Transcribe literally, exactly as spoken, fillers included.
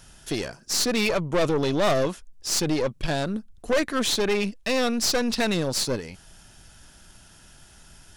City of Brotherly Love, City of Penn, Quaker City, and Centennial City.